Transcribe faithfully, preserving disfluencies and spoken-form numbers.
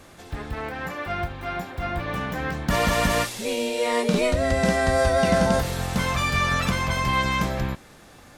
Me and you.